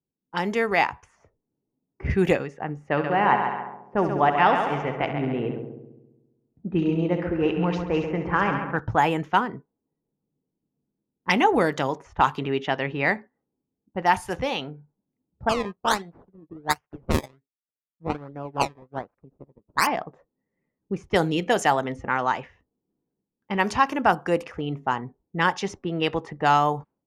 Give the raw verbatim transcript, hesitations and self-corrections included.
Under wraps. Kudos, I'm so glad. So what else is it that you need? Do you need to create more space and time for play and fun? I know we're adults talking to each other here, but that's the thing. Play and fun shouldn't be left behind when we're no longer what's considered a child. We still need those elements in our life. And I'm talking about good, clean fun, not just being able to go